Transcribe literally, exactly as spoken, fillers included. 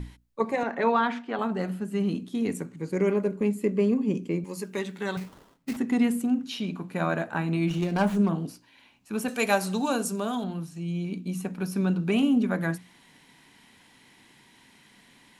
Porque ela eu acho que ela deve fazer reiki, essa professora, ou ela deve conhecer bem o reiki. Aí você pede pra ela o que você queria sentir, qualquer hora, a energia nas mãos. Se você pegar as duas mãos e ir se aproximando bem devagar